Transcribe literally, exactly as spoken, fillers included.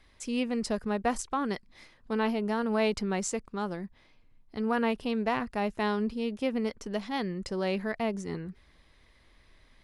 He even took my best bonnet when I had gone away to my sick mother, and when I came back I found he had given it to the hen to lay her eggs in.